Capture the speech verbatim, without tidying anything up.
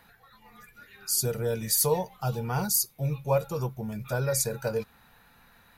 Se realizó además un cuarto documental acerca del caso.